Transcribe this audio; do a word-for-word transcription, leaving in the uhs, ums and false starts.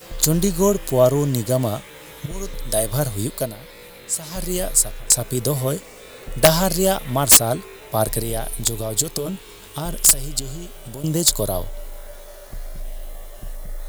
ᱪᱚᱱᱰᱤᱜᱚᱲ ᱯᱚᱣᱨᱚ ᱱᱤᱜᱚᱢᱟᱜ ᱢᱩᱲᱩᱫ ᱫᱟᱭᱵᱷᱟᱨ ᱦᱩᱭᱩᱜ ᱠᱟᱱᱟ ᱥᱟᱦᱟᱨ ᱨᱮᱭᱟᱜ ᱥᱟᱯᱷᱟ ᱥᱟᱯᱷᱤ ᱫᱚᱦᱚᱭ, ᱰᱟᱦᱟᱨ ᱨᱮᱭᱟᱜ ᱢᱟᱨᱥᱟᱞ, ᱯᱟᱨᱠ ᱨᱮᱭᱟᱜ ᱡᱚᱜᱟᱣ ᱡᱚᱛᱚᱱ ᱟᱨ ᱥᱟᱹᱦᱤ ᱡᱩᱦᱤ ᱵᱚᱱᱫᱮᱡ ᱠᱚᱨᱟᱣ।